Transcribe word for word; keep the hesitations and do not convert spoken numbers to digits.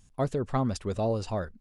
Arthur promised with all his heart.